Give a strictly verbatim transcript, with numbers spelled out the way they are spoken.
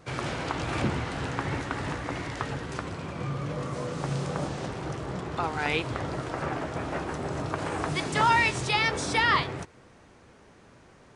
All right. The door is jammed shut!